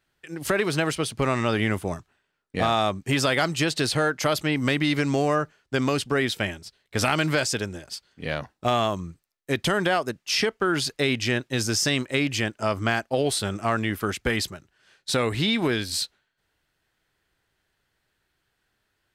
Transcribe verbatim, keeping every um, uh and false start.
Freddie was never supposed to put on another uniform. Yeah. Um, he's like, I'm just as hurt, trust me, maybe even more than most Braves fans because I'm invested in this. Yeah. Um, it turned out that Chipper's agent is the same agent of Matt Olson, our new first baseman. So he was